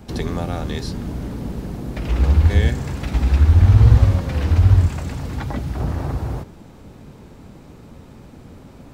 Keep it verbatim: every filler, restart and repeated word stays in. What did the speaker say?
Ting Maranis. Oke.